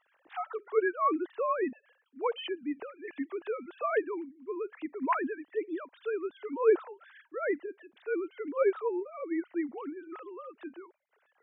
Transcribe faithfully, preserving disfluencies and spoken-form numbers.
How to put it on the side? What should be done if he puts it on the side? Oh, well, let's keep in mind that he's taking up Silas from Michael, right? That's Silas from Michael. Obviously, one is not allowed to do.